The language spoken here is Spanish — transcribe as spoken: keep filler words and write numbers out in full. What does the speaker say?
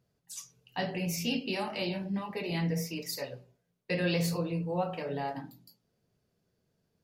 Al principio ellos no querían decírselo, pero les obligó a que hablaran.